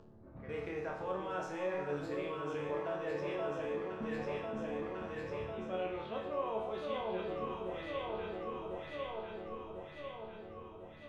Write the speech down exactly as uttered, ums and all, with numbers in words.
¿Crees que de esta forma se reduciría un número importante de accidentes? Y para nosotros fue siempre